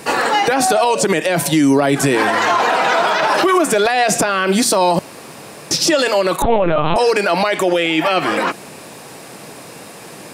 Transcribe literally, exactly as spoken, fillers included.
That's the ultimate F U right there. When was the last time you saw chilling on a corner holding a microwave oven?